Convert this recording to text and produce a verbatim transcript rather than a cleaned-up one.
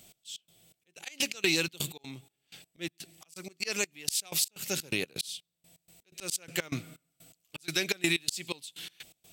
het eintlik na die Here toe gekom met, as ek moet eerlik wees, selfsugtige redes. Dit as ek, um, as ek dink aan hierdie disciples,